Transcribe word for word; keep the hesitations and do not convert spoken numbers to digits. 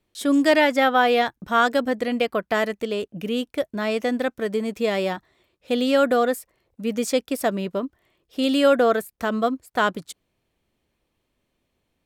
ശുംഗ രാജാവായ ഭാഗഭദ്രന്റെ കൊട്ടാരത്തിലെ Greek നയതന്ത്രപ്രതിനിധിയായ Heliodorus വിദിശയ്ക്ക് സമീപം ഹീലിയോഡോറസ് സ്തംഭം സ്ഥാപിച്ചു.